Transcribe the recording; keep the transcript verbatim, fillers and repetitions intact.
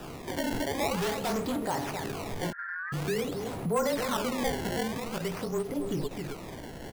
কমিটির কাজ বোর্ডের সদস্য বলতে কি